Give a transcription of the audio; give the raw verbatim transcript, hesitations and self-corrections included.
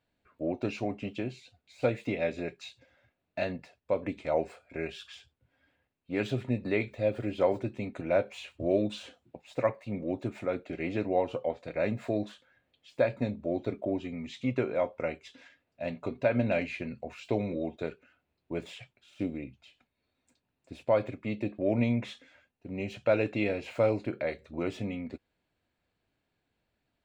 water shortages, safety hazards, and public health risks. Years of neglect have resulted in collapsed walls, obstructing water flow to reservoirs after rainfalls, stagnant water causing mosquito outbreaks, and contamination of stormwater with sewage. Despite repeated warnings, the municipality has failed to act, worsening the